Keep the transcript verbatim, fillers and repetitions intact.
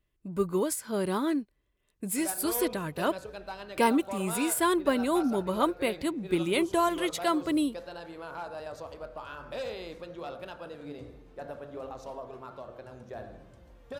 بہٕ گوس حٲران ز سُہ سٹارٹ اپ کمہِ تیزی سان بنیوو مبہم پیٹھٕ بلین ڈالرٕچ کمپنی۔